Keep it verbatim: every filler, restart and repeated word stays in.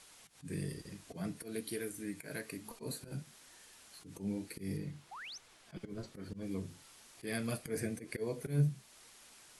de cuánto le quieres dedicar a qué cosa. Supongo que algunas personas lo tienen más presente que otras,